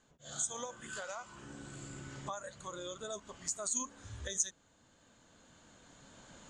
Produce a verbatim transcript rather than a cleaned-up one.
Solo aplicará para el corredor de la autopista sur en